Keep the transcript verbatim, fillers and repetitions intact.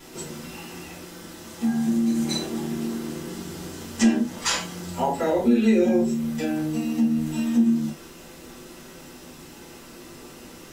I'll probably live